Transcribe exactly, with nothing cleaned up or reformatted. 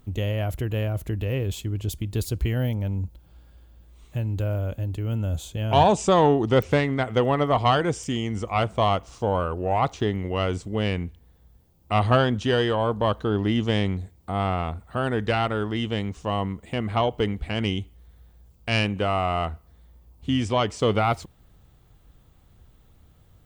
day after day after day as she would just be disappearing and and uh, and doing this. Yeah. Also, the thing that the one of the hardest scenes I thought for watching was when uh, her and Jerry Orbach are leaving. Uh, her and her dad are leaving from him helping Penny, and uh, he's like, so that's